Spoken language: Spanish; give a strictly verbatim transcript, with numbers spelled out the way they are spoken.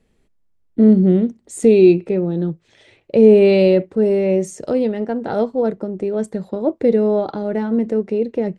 Ujú, sí, qué bueno. Eh, pues, oye, me ha encantado jugar contigo a este juego, pero ahora me tengo que ir, que aquí